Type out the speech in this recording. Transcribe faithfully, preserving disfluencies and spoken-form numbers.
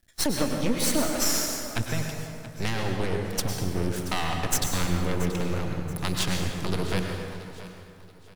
So you're useless. I think now we're talking, Ruth. Uh, it's time where we can um, unchain a little bit.